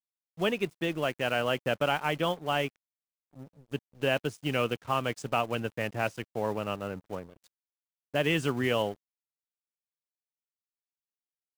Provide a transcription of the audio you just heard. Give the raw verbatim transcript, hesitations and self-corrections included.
when it gets big like that, I like that. But I, I don't like the the episode, you know, the comics about when the Fantastic Four went on unemployment. That is a real